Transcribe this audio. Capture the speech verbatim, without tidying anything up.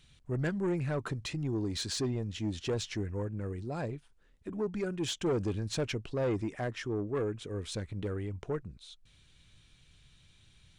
Remembering how continually Sicilians use gesture in ordinary life, it will be understood that in such a play the actual words are of secondary importance.